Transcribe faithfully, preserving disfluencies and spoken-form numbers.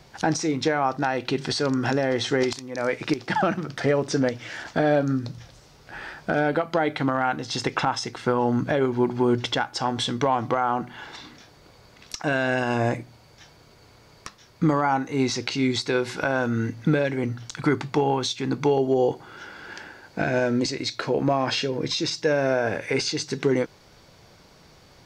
And seeing Gerard naked for some hilarious reason, you know, it, it kind of appealed to me. Um, uh, got Breaker Morant, it's just a classic film. Edward Woodward, Jack Thompson, Brian Brown. Uh, Morant is accused of um, murdering a group of Boers during the Boer War. Um, he's, he's court-martial. It's just, uh, it's just a brilliant.